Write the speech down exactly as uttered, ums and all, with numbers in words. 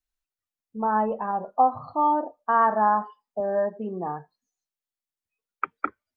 Mae ar ochr arall y ddinas.